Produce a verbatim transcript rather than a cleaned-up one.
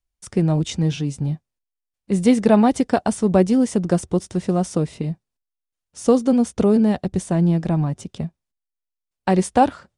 научной жизни. Здесь грамматика освободилась от господства философии. Создано стройное описание грамматики. Аристарх